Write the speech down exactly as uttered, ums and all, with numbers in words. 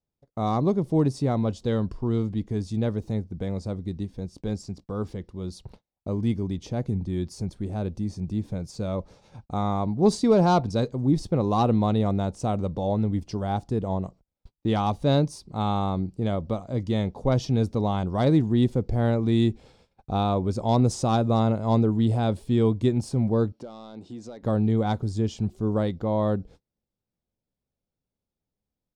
Uh, I'm looking forward to see how much they're improved because you never think the Bengals have a good defense. It's been since Burfict was a legally checking dude since we had a decent defense. So um, we'll see what happens. I, we've spent a lot of money on that side of the ball, and then we've drafted on the offense. Um, you know, but again, question is the line. Riley Reiff apparently uh, was on the sideline on the rehab field getting some work done. He's like our new acquisition for right guard.